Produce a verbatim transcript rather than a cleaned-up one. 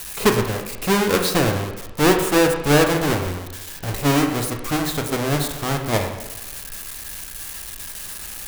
Kivadek, king of Salem, brought forth bread and wine, and he was the priest of the Most High God.